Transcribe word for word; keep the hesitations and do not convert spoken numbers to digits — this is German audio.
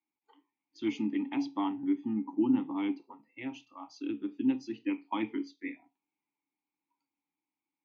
Zwischen den S-Bahnhöfen Grunewald und Heerstraße befindet sich der Teufelsberg.